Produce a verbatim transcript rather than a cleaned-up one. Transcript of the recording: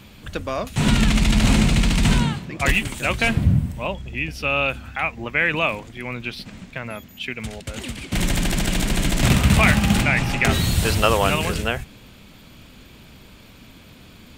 Above. Are you okay? Well, he's uh out very low. If you want to just kind of shoot him a little bit. Fire! Nice, you got him. There's another one, another one? Isn't there?